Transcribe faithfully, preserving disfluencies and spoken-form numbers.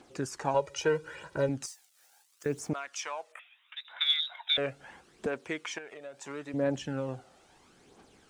the sculpture, and that's my job. Uh, the picture in a three-dimensional